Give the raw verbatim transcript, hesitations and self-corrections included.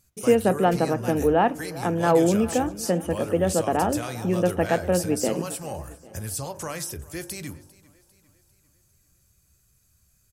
L'església és de planta rectangular, amb nau única, sense capelles laterals i un destacat presbiteri.